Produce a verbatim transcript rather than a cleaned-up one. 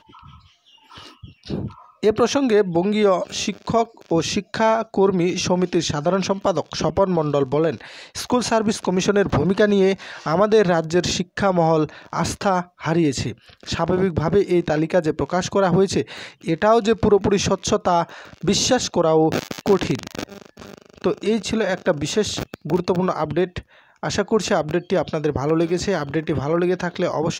এ প্রসঙ্গে বঙ্গীয় শিক্ষক ও শিক্ষাকর্মী সমিতির সাধারণ সম্পাদক স্বপন মণ্ডল বলেন, স্কুল সার্ভিস কমিশনের ভূমিকা নিয়ে আমাদের রাজ্যের শিক্ষা মহল আস্থা হারিয়েছে। স্বাভাবিকভাবে এই তালিকা যে প্রকাশ করা হয়েছে এটাও যে পুরোপুরি স্বচ্ছ তা বিশ্বাস করাও কঠিন। তো এই ছিল একটা বিশেষ গুরুত্বপূর্ণ আপডেট। আশা করছি আপডেটটি আপনাদের ভালো লেগেছে। আপডেটটি ভালো লেগে থাকলে অবশ্যই